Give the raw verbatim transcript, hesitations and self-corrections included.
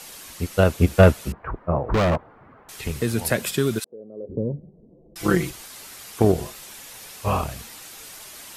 eleven, twelve, thirteen. Here's a texture with the same L F O. three, four, five.